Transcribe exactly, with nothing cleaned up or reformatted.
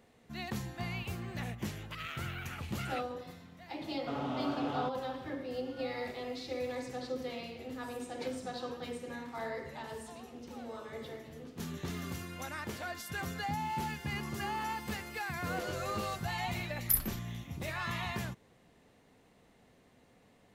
So I can't thank you all enough for being here and sharing our special day and having such a special place in our heart as we continue on our journey. When I touch them, they mean nothing, girl. Ooh, baby, here I am.